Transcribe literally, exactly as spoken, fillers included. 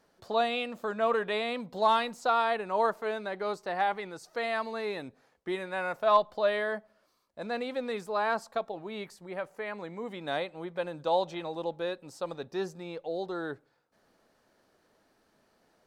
playing for Notre Dame, blindside, an orphan that goes to having this family and being an N F L player. And then even these last couple of weeks, we have family movie night, and we've been indulging a little bit in some of the Disney older